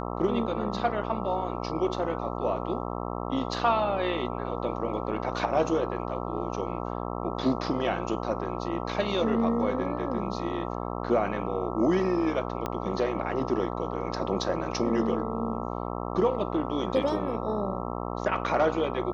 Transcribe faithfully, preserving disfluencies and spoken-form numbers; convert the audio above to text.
그러니까는 차를 한번 중고차를 갖고 와도 이 차에 있는 어떤 그런 것들을 다 갈아줘야 된다고. 좀 뭐 부품이 안 좋다든지 타이어를 음. 바꿔야 된다든지 그 안에 뭐 오일 같은 것도 굉장히 많이 들어있거든. 자동차에는 종류별로. 그런 것들도 이제 좀 싹 갈아줘야 되고